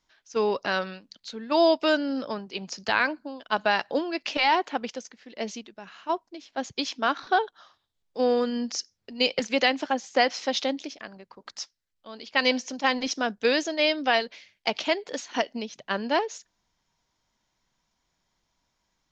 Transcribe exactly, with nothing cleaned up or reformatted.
so, ähm, zu loben und ihm zu danken. Aber umgekehrt habe ich das Gefühl, er sieht überhaupt nicht, was ich mache und ne, es wird einfach als selbstverständlich angeguckt. Und ich kann ihm es zum Teil nicht mal böse nehmen, weil er kennt es halt nicht anders.